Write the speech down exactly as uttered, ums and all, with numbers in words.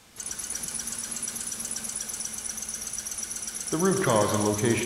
The root cause and location